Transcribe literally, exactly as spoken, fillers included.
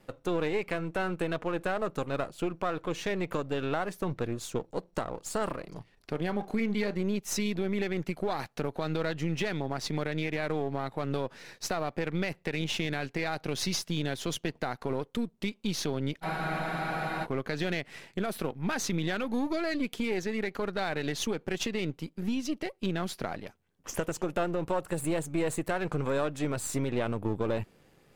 Attore e cantante napoletano tornerà sul palcoscenico dell'Ariston per il suo ottavo Sanremo. Torniamo quindi ad inizi duemilaventiquattro, quando raggiungemmo Massimo Ranieri a Roma, quando stava per mettere in scena al Teatro Sistina il suo spettacolo Tutti i sogni. In quell'occasione il nostro Massimiliano Google gli chiese di ricordare le sue precedenti visite in Australia. State ascoltando un podcast di S B S Italian, con voi oggi Massimiliano Google.